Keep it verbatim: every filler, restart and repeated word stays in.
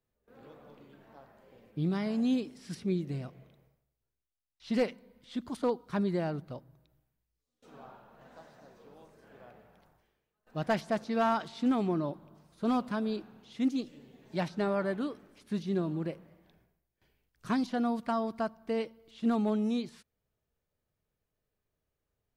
御前に進み出よ。知れ、主こそ神であると。私たちは主のもの、その民、主に養われる羊の群れ。感謝の歌を歌って主の門に